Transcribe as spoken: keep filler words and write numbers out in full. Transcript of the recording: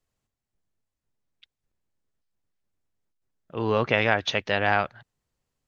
Oh, okay, I gotta check that out.